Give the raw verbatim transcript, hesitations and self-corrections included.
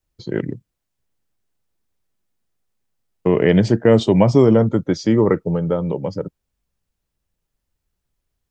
decirlo. So, en ese caso, más adelante te sigo recomendando más artículos.